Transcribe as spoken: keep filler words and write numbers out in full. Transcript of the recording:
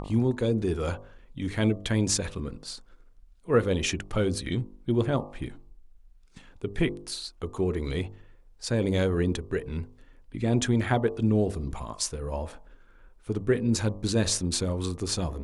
you will go thither, you can obtain settlements, or if any should oppose you, we will help you. The Picts, accordingly, sailing over into Britain, began to inhabit the northern parts thereof, for the Britons had possessed themselves of the southern.